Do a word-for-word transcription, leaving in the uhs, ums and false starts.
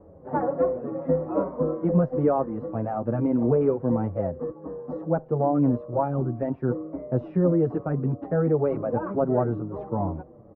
It must be obvious by now that I'm in way over my head, swept along in this wild adventure as surely as if I'd been carried away by the floodwaters of the Scrom.